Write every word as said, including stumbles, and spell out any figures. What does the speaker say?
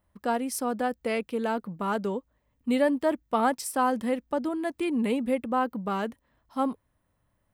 लाभकारी सौदा तय कयलाक बादो निरन्तर पाँच साल धरि पदोन्नति नहि भेटबाक बाद हम